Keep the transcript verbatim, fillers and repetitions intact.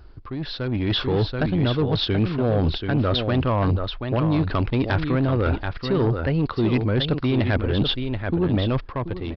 proved so useful so that useful another was soon formed, soon and thus went on, thus went one on, new company one after new another, after till another, they included most of the inhabitants, the inhabitants who were men of property.